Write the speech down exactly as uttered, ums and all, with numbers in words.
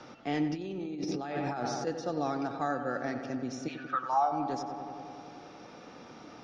Andini's lighthouse sits along the harbour and can be seen for long distances.